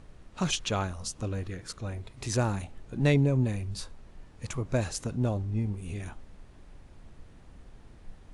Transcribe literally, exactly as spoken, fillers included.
"Hush, Giles," the lady exclaimed. "It is I, but name no names. It were best that none knew me here."